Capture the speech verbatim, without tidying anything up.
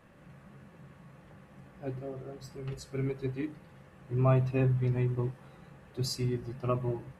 Had our Einstein experimented it, he might have been able to see the trouble